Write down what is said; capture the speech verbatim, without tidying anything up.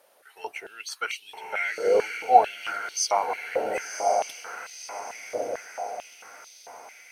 culture, especially tobacco, orange, and solid.